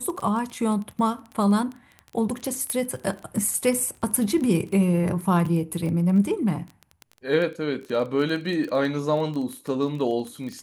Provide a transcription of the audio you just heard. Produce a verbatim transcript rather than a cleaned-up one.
bozuk, ağaç yontma falan oldukça stres, stres atıcı bir e, faaliyettir eminim, değil mi? Evet evet ya, böyle bir aynı zamanda ustalığım da olsun